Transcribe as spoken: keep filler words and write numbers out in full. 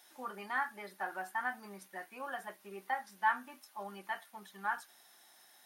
Coordinar des del vessant administratiu les activitats d'àmbits o unitats funcionals